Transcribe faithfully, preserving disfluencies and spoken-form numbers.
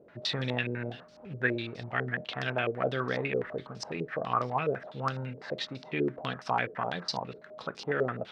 tune in the Environment Canada weather radio frequency for Ottawa. That's one sixty-two point five five. So I'll just click here on the